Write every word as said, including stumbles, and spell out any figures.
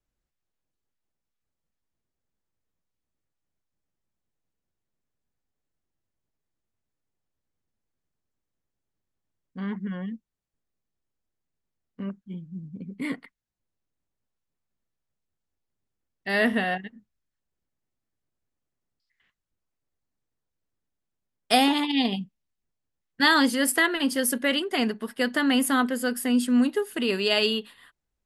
Uhum. Entendi. Aham. É. Não, justamente, eu super entendo, porque eu também sou uma pessoa que sente muito frio. E aí.